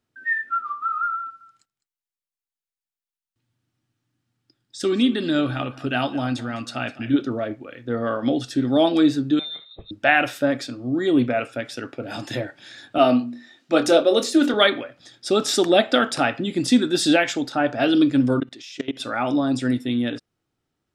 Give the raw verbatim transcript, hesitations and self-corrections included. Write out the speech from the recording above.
So we need to know how to put outlines around type and to do it the right way. There are a multitude of wrong ways of doing it, bad effects and really bad effects that are put out there. Um, but, uh, but let's do it the right way. So let's select our type, and you can see that this is actual type. It hasn't been converted to shapes or outlines or anything yet.